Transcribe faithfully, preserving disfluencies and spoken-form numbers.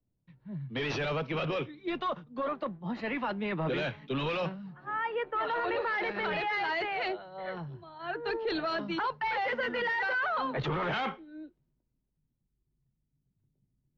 मेरी शराफत की बात बोल। ये तो गौरव तो बहुत शरीफ आदमी है भाभी। तुम लोग बोलो। हाँ ये दोनों हमें मारे पे ले आए थे। मार तो खिलवा दी। अब पैसे तो दिला दो। छोड़ो आप।